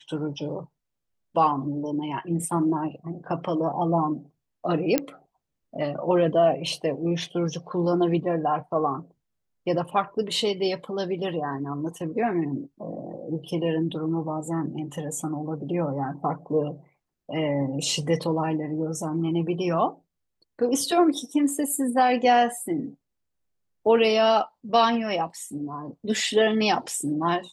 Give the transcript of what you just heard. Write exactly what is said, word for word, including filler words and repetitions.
uyuşturucu bağımlılığına, yani insanlar hani kapalı alan arayıp e, orada işte uyuşturucu kullanabilirler falan. Ya da farklı bir şey de yapılabilir, yani anlatabiliyor muyum? E, ülkelerin durumu bazen enteresan olabiliyor, yani farklı e, şiddet olayları gözlemlenebiliyor. Böyle istiyorum ki kimsesizler gelsin. Oraya banyo yapsınlar, duşlarını yapsınlar.